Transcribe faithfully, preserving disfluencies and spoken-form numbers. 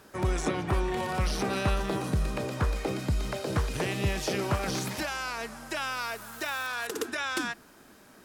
Вызов был ложным, и нечего ждать, дать, дать, дать.